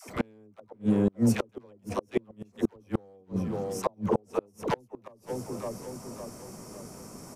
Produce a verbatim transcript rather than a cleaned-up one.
inicjatywą legislacyjną, jeśli chodzi o, chodzi o sam proces konsultacji.